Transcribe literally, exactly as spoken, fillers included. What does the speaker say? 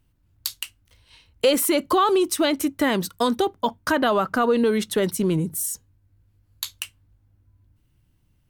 Ese call me twenty times on top Okada waka wey no reach twenty minutes.